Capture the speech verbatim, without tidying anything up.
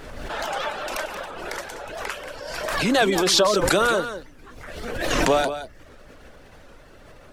You never even showed a gun. But